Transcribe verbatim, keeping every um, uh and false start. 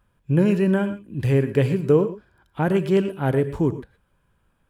ᱱᱟᱹᱭ ᱨᱮᱱᱟᱜ ᱰᱷᱮᱨ ᱜᱟᱹᱦᱤᱨ ᱫᱚ ᱟᱨᱮᱜᱮᱞ ᱟᱨᱮ ᱯᱷᱩᱴ ᱾